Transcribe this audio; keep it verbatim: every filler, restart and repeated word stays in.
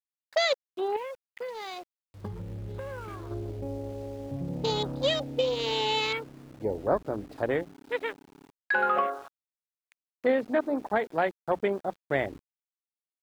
Good, Bear. Good. Thank you, Bear. You're welcome, Teddy. There's nothing quite like helping a friend.